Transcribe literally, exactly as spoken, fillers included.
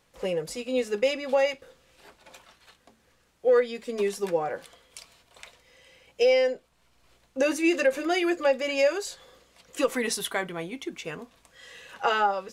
clean them. So you can use the baby wipe or you can use the water. And those of you that are familiar with my videos, feel free to subscribe to my YouTube channel. Uh,